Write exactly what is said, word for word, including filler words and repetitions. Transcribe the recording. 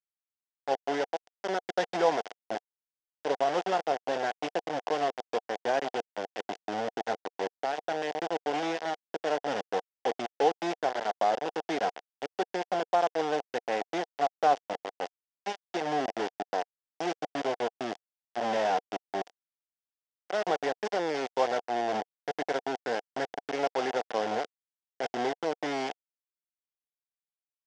όπου η απόσταση ήταν επτά χιλιόμετρα. Προφανώς λανθασμένα είχα την εικόνα ότι το φεγγάρι για την επιστήμη που ήταν το Βέστα ήταν λίγο πολύ ένα ξεπερασμένο τρόπο. Ότι ό,τι είχαμε να πάρουμε το πήραμε. Έκτοτε είχαμε πάρα πολλές δεκαετίες να φτάσουμε στο Βέστα. Τι καινούργιο ήταν, τι έχει πυροδοτήσει η νέα αυτή. Πράγματι, αυτή ήταν η εικόνα που επικρατούσε μέχρι πριν από λίγα χρόνια. Θα θυμίσω ότι